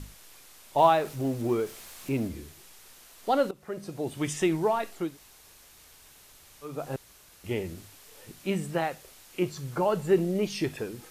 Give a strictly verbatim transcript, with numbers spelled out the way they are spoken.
I will work in you. One of the principles we see right through over and again is that it's God's initiative